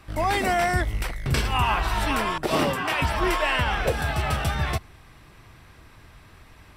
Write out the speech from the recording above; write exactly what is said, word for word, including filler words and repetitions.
Pointer! Ah, shoot! Oh, nice rebound!